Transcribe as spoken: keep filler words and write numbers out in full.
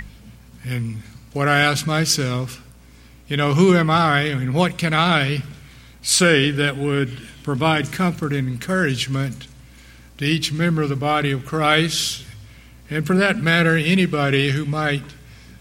And what I ask myself, you know, who am I and what can I say that would provide comfort and encouragement to each member of the body of Christ, and for that matter, anybody who might